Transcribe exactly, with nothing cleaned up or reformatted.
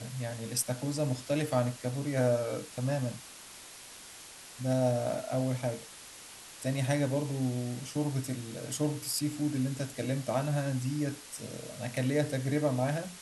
يعني الاستاكوزا مختلفة عن الكابوريا تماما. ده أول حاجة. تاني حاجة برضو، شوربة ال... شوربة السي فود اللي انت اتكلمت عنها ديت، انا كان ليا تجربة معاها.